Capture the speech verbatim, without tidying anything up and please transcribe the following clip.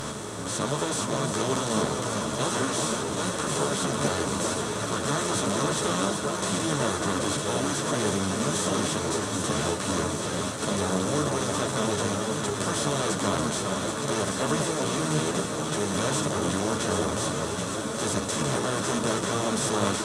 Some of us want to do it alone. Others like to for some guidance. Regardless of your style, T D Ameritrade is always creating new solutions to help you. From our award-winning technology to personalized cars, we have everything that you need to invest in your dreams. Visit T D Ameritrade dot com slash